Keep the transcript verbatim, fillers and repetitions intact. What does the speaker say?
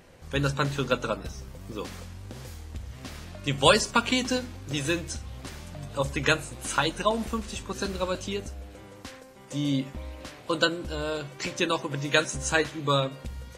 wenn das Pantheon gerade dran ist. So. Die Voice-Pakete, die sind auf den ganzen Zeitraum fünfzig Prozent rabattiert. Die und dann äh, kriegt ihr noch über die ganze Zeit über